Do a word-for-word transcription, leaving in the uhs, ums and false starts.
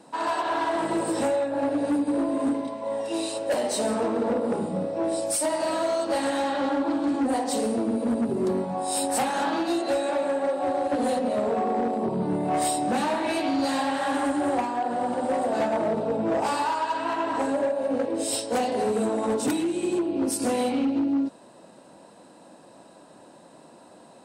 I've heard that you settled down, that you found a girl and you're married now. I've heard that your dreams came